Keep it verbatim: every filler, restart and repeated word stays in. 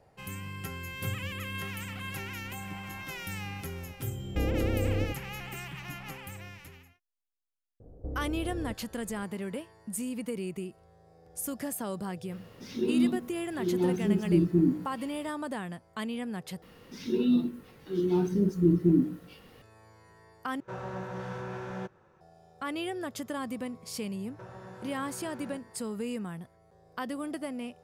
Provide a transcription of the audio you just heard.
അനിഴം നക്ഷത്രജാതരുടെ ജീവിതരീതി. സുഖ സൗഭാഗ്യം. ഇരുപത്തിയേഴ് നക്ഷത്രഗണങ്ങളിൽ പതിനേഴാമതാണ് അനിഴം നക്ഷത്രം. അനിഴം നക്ഷത്രാധിപൻ ശനിയും രാശ്യാധിപൻ ചൊവ്വയുമാണ്. അതുകൊണ്ട് തന്നെ